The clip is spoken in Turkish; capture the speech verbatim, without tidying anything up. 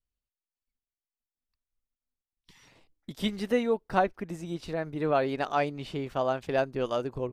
İkincide yok kalp krizi geçiren biri var. Yine aynı şey falan filan diyorlardı. Kork